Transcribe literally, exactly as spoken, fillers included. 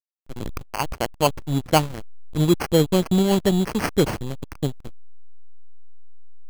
I slept like you died, in which there was more than the suspicion of a symptom.